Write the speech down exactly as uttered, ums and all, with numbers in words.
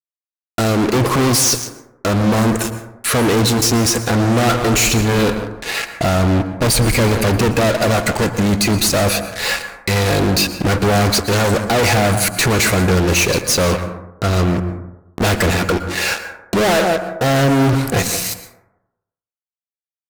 um, inquiries a month from agencies. I'm not interested in it, um, also because if I did that, I'd have to quit the YouTube stuff and my blogs. I have too much fun doing this shit, so um, not gonna happen. But um, I